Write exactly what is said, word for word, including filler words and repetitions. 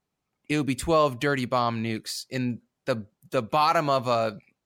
it would be twelve dirty bomb nukes in the the bottom of a